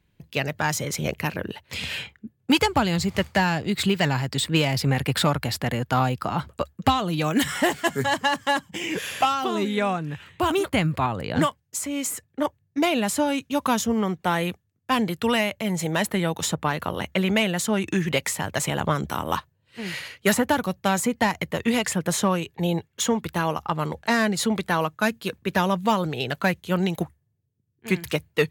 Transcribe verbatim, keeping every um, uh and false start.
ja ne pääsee siihen kärrylle. Miten paljon sitten tämä yksi live-lähetys vie esimerkiksi orkesterilta aikaa? P- paljon. paljon. Pa- Miten paljon? No siis, no meillä soi joka sunnuntai, bändi tulee ensimmäisten joukossa paikalle. Eli meillä soi yhdeksältä siellä Vantaalla. Mm. Ja se tarkoittaa sitä, että yhdeksältä soi, niin sun pitää olla avannut ääni, sun pitää olla kaikki, pitää olla valmiina. Kaikki on niin kuin kytketty. Mm.